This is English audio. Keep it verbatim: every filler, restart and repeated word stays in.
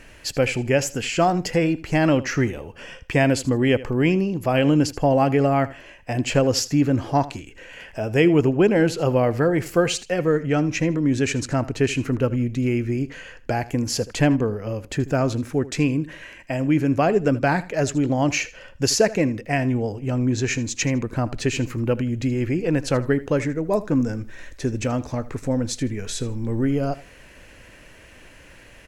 Special guests, the Shantae Piano Trio, pianist Maria Perini, violinist Paul Aguilar, and cellist Stephen Hawkey. Uh, they were the winners of our very first ever Young Chamber Musicians competition from W D A V back in September of two thousand fourteen, and we've invited them back as we launch the second annual Young Musicians Chamber competition from W D A V, and it's our great pleasure to welcome them to the John Clark Performance Studio. So Maria